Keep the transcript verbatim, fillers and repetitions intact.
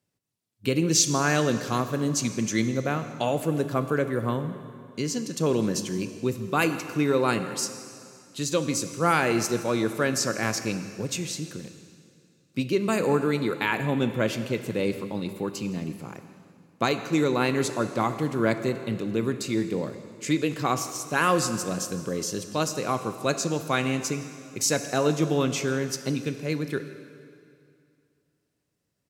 Getting the smile and confidence you've been dreaming about, all from the comfort of your home, isn't a total mystery with Byte clear aligners. Just don't be surprised if all your friends start asking, what's your secret? Begin by ordering your at-home impression kit today for only fourteen ninety-five. Byte clear aligners are doctor-directed and delivered to your door. Treatment costs thousands less than braces, plus they offer flexible financing, accept eligible insurance, and you can pay with your